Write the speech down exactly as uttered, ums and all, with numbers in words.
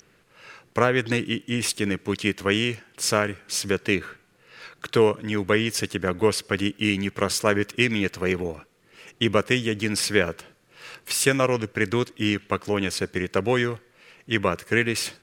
Праведны и истинны пути Твои, Царь святых. Кто не убоится Тебя, Господи, и не прославит имени Твоего, ибо Ты един свят. Все народы придут и поклонятся перед Тобою, ибо открылись